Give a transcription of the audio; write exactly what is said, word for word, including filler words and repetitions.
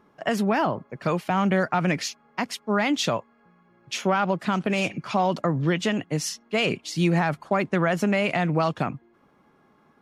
as well, the co-founder of an ex- experiential travel company called Origin Escapes. You have quite the resume, and welcome.